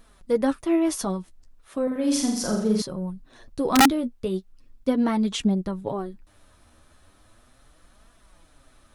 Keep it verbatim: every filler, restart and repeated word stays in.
The doctor resolved, for reasons of his own, to undertake the management of all.